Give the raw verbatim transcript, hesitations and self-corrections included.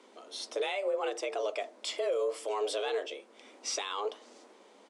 Today we want to take a look at two forms of energy, sound